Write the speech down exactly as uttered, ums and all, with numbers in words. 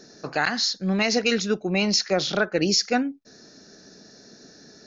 En tal cas, només aquells documents que es requerisquen